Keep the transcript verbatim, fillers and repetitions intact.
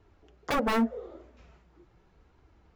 Ага.